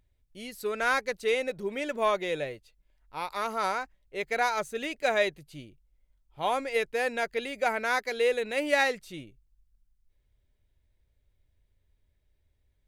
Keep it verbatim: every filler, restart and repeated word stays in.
ई सोनाक चेन धूमिल भऽ गेल अछि आ अहाँ एकरा असली कहैत छी? हम एतय नकली गहनाक लेल नहि आयल छी!